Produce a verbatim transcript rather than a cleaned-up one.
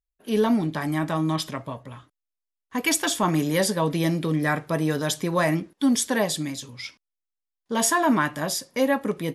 i la muntanya del nostre poble. Aquestes famílies gaudien d'un llarg període estiuenc d'uns tres mesos. La Sala Mates era propietat